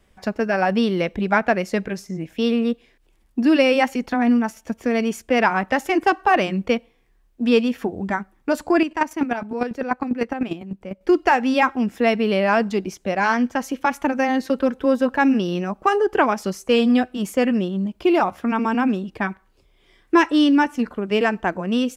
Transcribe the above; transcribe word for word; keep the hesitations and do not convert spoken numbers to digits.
Cacciata dalla villa e privata dei suoi preziosi figli, Zuleia si trova in una situazione disperata, senza apparente vie di fuga. L'oscurità sembra avvolgerla completamente. Tuttavia, un flebile raggio di speranza si fa strada nel suo tortuoso cammino, quando trova sostegno in Sermin, che le offre una mano amica. Ma Yilmaz, il crudele antagonista,